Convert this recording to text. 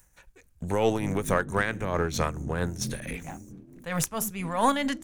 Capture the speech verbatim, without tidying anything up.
rolling with our granddaughters on Wednesday. Yeah. They were supposed to be rolling into